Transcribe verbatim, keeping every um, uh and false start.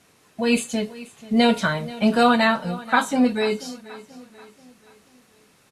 wasted no time in going out and crossing the bridge.